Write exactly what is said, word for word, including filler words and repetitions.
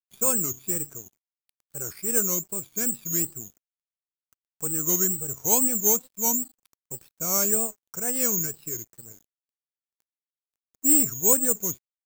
solną cerkiew rozszerzoną po всем światu. Pod njegovim vrhovnim vodstvom obstajajo krajevne cerkve. Ih vodijo po